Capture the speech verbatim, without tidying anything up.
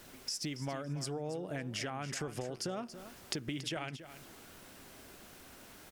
Steve, Steve Martin's, Martin's role, role and John, John Travolta, Travolta to be John. John